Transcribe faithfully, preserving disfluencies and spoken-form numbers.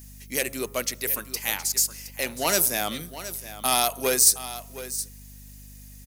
You had to do a bunch of different tasks. And one of them uh, was... Uh, was